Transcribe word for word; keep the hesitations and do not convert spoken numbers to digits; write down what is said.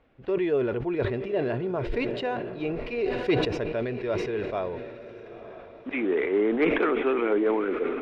territorio de la República Argentina en la misma fecha, y en qué fecha exactamente va a ser el pago. Sí, en esto nosotros habíamos